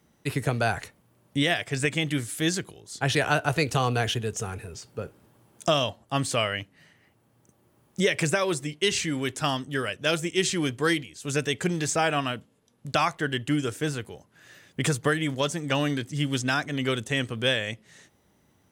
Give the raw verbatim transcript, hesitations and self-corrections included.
He could come back. Yeah, because they can't do physicals. Actually, I, I think Tom actually did sign his, but... Oh, I'm sorry. Yeah, because that was the issue with Tom. You're right. That was the issue with Brady's, was that they couldn't decide on a doctor to do the physical because Brady wasn't going to, he was not going to go to Tampa Bay.